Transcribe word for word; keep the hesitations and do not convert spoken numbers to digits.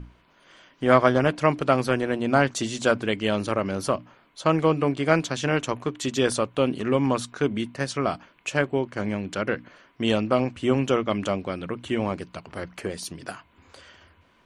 이와 관련해 트럼프 당선인은 이날 지지자들에게 연설하면서 선거운동 기간 자신을 적극 지지했었던 일론 머스크 미 테슬라 최고 경영자를 미 연방 비용절감 장관으로 기용하겠다고 발표했습니다.